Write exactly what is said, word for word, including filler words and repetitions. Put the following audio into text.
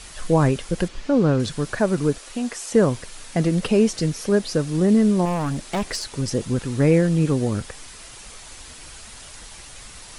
white, but the pillows were covered with pink silk and encased in slips of linen lawn exquisite with rare needlework.